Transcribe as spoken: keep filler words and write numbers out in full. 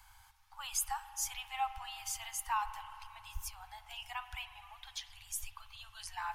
Questa si rivelò poi essere stata l'ultima edizione del Gran Premio motociclistico di Jugoslavia.